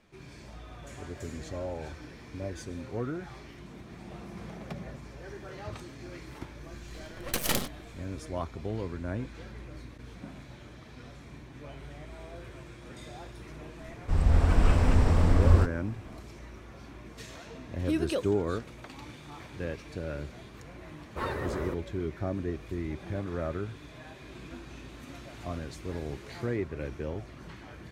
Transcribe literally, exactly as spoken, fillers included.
Everything's all nice in order. And it's lockable overnight. The other end, I have this door that uh, is able to accommodate the Panda router on its little tray that I built.